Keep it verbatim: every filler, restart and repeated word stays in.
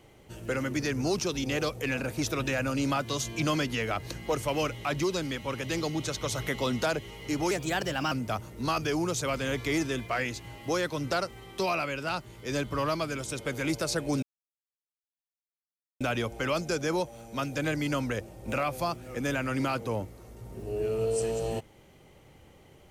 Pero me piden mucho dinero en el registro de anonimatos y no me llega. Por favor, ayúdenme porque tengo muchas cosas que contar y voy a tirar de la manta. Más de uno se va a tener que ir del país. Voy a contar toda la verdad en el programa de los especialistas secundarios. Pero antes debo mantener mi nombre, Rafa, en el anonimato.